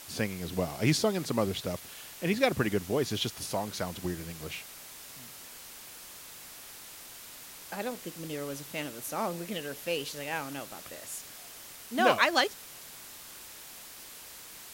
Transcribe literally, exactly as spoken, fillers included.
singing as well. He's sung in some other stuff, and he's got a pretty good voice. It's just the song sounds weird in English. I don't think Manira was a fan of the song. Looking at her face, she's like, I don't know about this. No, no. I liked